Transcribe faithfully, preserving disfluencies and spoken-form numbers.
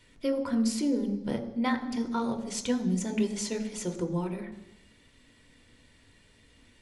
They will come soon, but not until all of the stone is under the surface of the water.